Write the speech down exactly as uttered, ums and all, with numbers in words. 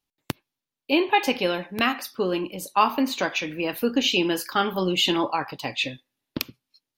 In particular, max pooling is often structured via Fukushima's convolutional architecture.